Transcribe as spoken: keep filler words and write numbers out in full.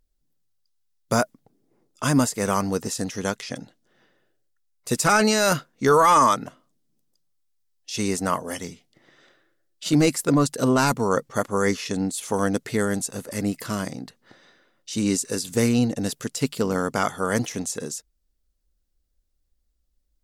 But I must get on with this introduction. Titania, you're on. She is not ready. She makes the most elaborate preparations for an appearance of any kind. She is as vain and as particular about her entrances